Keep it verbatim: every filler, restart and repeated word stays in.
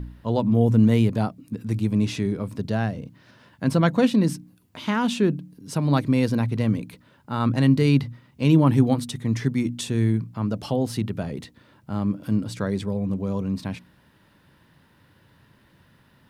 a lot more than me about the given issue of the day. And so my question is, how should someone like me as an academic, um, and indeed anyone who wants to contribute to um, the policy debate um, and Australia's role in the world and international